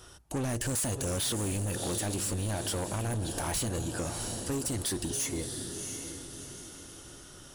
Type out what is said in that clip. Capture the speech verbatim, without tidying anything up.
布赖特塞德是位于美国加利福尼亚州阿拉米达县的一个非建制地区。